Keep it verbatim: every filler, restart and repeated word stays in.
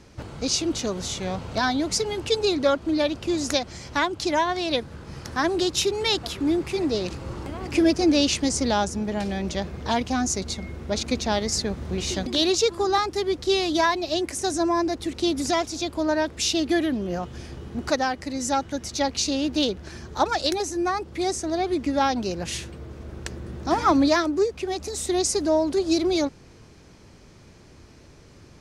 Eşim çalışıyor. Yani yoksa mümkün değil dört milyar iki yüzde hem kira verip hem geçinmek mümkün değil. Hükümetin değişmesi lazım bir an önce. Erken seçim. Başka çaresi yok bu işin. Gelecek olan tabii ki yani en kısa zamanda Türkiye'yi düzeltecek olarak bir şey görünmüyor. Bu kadar krizi atlatacak şey değil. Ama en azından piyasalara bir güven gelir. Tamam mı? Yani bu hükümetin süresi doldu yirmi yıl.